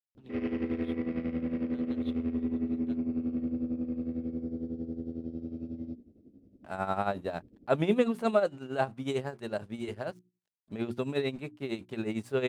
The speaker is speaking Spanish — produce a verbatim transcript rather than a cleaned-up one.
Ah, ya. A mí me gustan más las viejas de las viejas. Me gustó un merengue que que le hizo